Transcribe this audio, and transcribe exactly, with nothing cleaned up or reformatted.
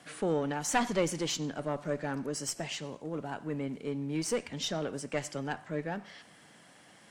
four. Now, Saturday's edition of our programme was a special all about women in music, and Charlotte was a guest on that programme.